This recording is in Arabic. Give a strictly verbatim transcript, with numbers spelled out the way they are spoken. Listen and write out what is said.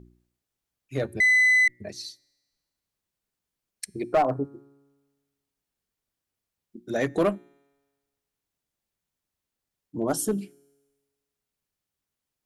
يا ابن ماشي. جبتها على طول. لعيب كرة. ممثل.